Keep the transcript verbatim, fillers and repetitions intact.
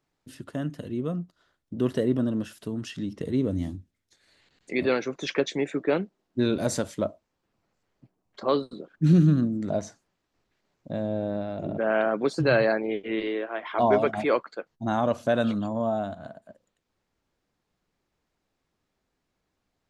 في كان تقريبا، دول تقريبا اللي ما شفتهمش ليه تقريبا يعني. ايه ده، انا شفتش كاتش مي فيو كان. للأسف لا. بتهزر. للأسف. اه. ده بص ده يعني اه هيحببك انا فيه اكتر. أنا اعرف فعلا ان هو